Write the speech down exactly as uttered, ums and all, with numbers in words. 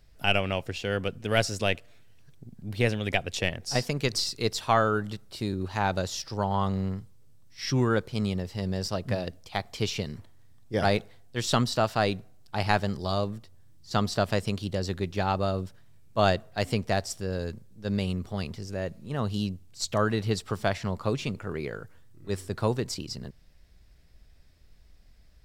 I don't know for sure, but the rest is like he hasn't really got the chance. I think it's it's hard to have a strong, sure opinion of him as like mm. a tactician, yeah. right? There's some stuff I, I haven't loved, some stuff I think he does a good job of, but I think that's the the main point is that, you know, he started his professional coaching career with the COVID season.